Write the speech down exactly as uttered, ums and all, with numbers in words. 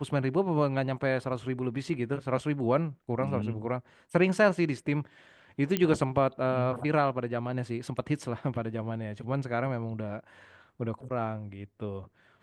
sembilan ribu apa nggak nyampe seratus ribu lebih sih gitu, seratus ribuan kurang, hmm. seratus ribu kurang. Sering sale sih di Steam. Itu juga sempat uh, viral pada zamannya sih, sempat hits lah pada zamannya. Cuman sekarang memang udah udah kurang gitu.